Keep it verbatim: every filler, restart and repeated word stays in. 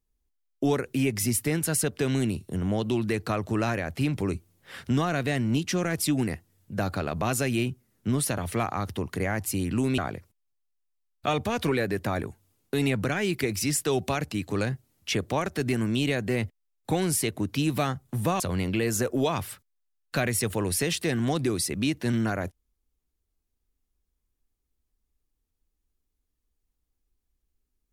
Ori existența săptămânii în modul de calculare a timpului nu ar avea nicio rațiune dacă la baza ei nu s-ar afla actul creației lumii tale. Al patrulea detaliu. În ebraică există o particulă ce poartă denumirea de consecutiva va sau în engleză waf, care se folosește în mod deosebit în narativ.